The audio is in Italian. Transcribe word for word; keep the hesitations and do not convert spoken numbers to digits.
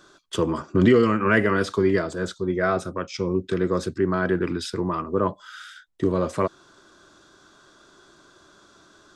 insomma, non dico che non, non è che non esco di casa, esco di casa, faccio tutte le cose primarie dell'essere umano, però tipo vado a fare